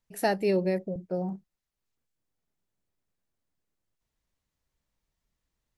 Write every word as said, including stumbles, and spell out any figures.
एक साथ ही हो गए फिर तो।